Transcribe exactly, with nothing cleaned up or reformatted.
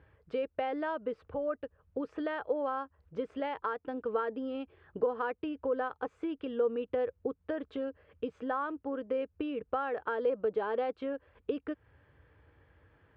जे पैह्‌ला बिसफोट उसलै होआ जिसलै आतंकवादियें गौहाटी कोला अस्सी किलोमीटर उत्तर च इस्लामपुर दे भीड़भाड़ आह्‌ले बजारै च इक